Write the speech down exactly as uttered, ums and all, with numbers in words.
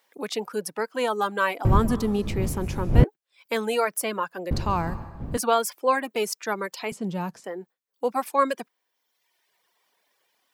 which includes Berklee alumni Alonzo Demetrius on trumpet and Lior Tsemak on guitar, as well as Florida-based drummer Tyson Jackson, will perform at the